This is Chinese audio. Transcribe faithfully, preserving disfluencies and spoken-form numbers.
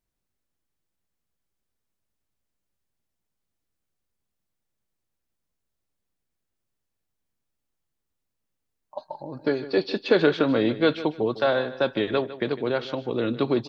哦，对，这确确实是每一个出国在在别的别的国家生活的人都会